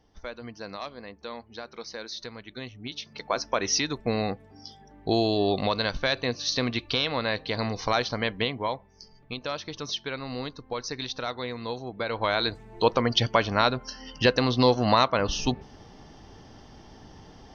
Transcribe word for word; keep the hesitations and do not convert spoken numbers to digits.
foi dois mil e dezenove, né? Então já trouxeram o sistema de Gunsmith, que é quase parecido com o Modern Warfare. Tem o sistema de Camo, né? Que é camuflagem, também é bem igual. Então acho que eles estão se inspirando muito. Pode ser que eles tragam aí um novo Battle Royale totalmente repaginado. Já temos um novo mapa, né? O Super